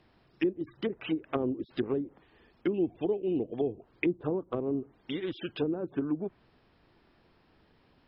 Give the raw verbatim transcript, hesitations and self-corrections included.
in iskirkii aanu istiray inuu furo u noqdo in tala qaran iyo isu tanaasul lagu